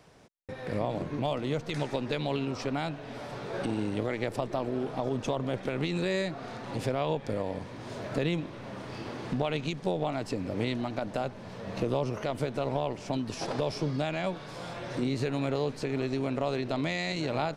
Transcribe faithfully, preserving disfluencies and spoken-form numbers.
Però vamos, molt, jo estic molt content, molt il·lusionat i jo crec que falta algun, algun xor més per vindre i fer alguna cosa, però tenim un bon equip, bona gent. A mi m'ha encantat que dos que han fet el gol són dos sub dinou i el número dotze que li diuen Rodri també i l'altre.